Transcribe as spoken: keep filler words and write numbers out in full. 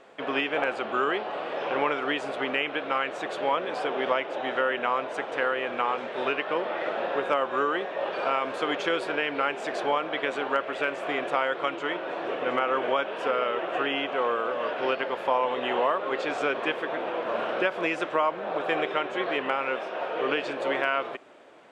We believe in as a brewery, and one of the reasons we named it nine six one is that we like to be very non-sectarian, non-political with our brewery. Um, so we chose the name nine six one because it represents the entire country, no matter what uh, creed or, or political following you are, which is a difficult, definitely is a problem within the country, the amount of religions we have.